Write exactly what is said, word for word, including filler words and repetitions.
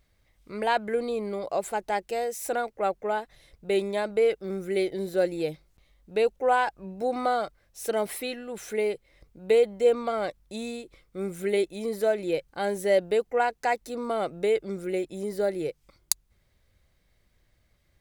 mlabluninu ofatake sran kura-kura be nya be mvle nzolie be kura buma sran filufle be dema i mvle nzolie anze be kura kakima be mvle nzolie